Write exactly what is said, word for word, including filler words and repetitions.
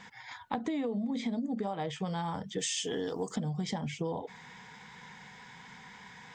啊，对于我目前的目标来说呢，就是我可能会想说，